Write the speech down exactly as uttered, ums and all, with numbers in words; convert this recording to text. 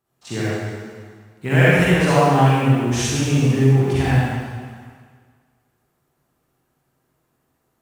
Dear, you know, everything is online and we're streaming and doing what we can.